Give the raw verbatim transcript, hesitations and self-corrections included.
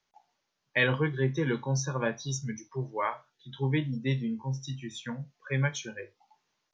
Elle regrettait le conservatisme du pouvoir, qui trouvait l'idée d'une constitution prématurée.